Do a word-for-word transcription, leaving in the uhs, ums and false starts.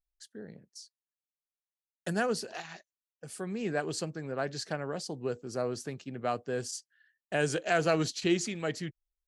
experience. And that was, for me, that was something that I just kind of wrestled with as I was thinking about this, as, as I was chasing my two